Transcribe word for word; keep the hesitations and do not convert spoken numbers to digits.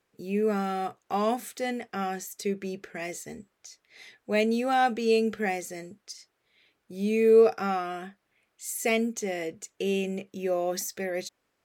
You are often asked to be present. When you are being present, you are centered in your spiritual